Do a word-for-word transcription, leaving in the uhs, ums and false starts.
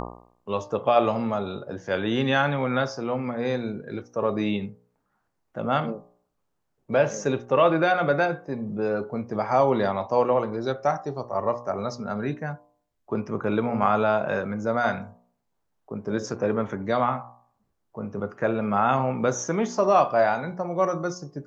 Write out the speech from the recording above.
الأصدقاء اللي هم الفعليين يعني، والناس اللي هم إيه الافتراضيين. تمام. بس الافتراضي ده أنا بدأت ب... كنت بحاول يعني أطور اللغة الإنجليزية بتاعتي، فتعرفت على ناس من أمريكا كنت بكلمهم على من زمان، كنت لسه تقريبا في الجامعة، كنت بتكلم معاهم بس مش صداقة يعني، أنت مجرد بس بتتكلم